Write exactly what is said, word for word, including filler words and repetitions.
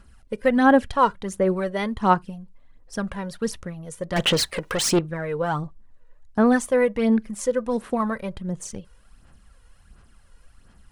They could not have talked as they were then talking, sometimes whispering, as the Duchess could perceive very well, unless there had been considerable former intimacy.